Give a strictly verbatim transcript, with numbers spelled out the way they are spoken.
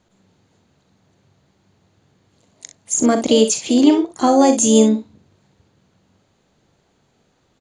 смотреть фильм аладдин